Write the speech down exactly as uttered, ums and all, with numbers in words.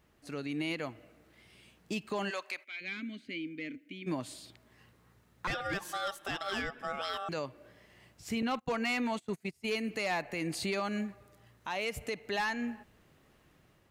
nuestro dinero y con lo que pagamos e invertimos, si no ponemos suficiente atención a este plan,